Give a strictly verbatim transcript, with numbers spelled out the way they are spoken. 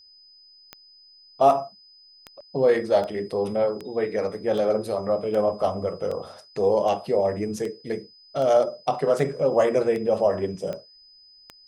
हाँ, वही exactly exactly. तो मैं वही कह रहा था कि अलग अलग जॉनरा पे जब आप काम करते हो तो आपकी ऑडियंस एक लाइक आपके पास एक वाइडर रेंज ऑफ ऑडियंस है।